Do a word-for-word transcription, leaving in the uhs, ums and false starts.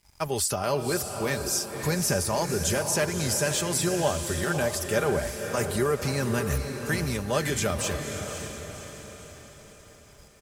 Travel style with Quince. Quince has all the jet-setting essentials you'll want for your next getaway, like European linen, premium luggage option,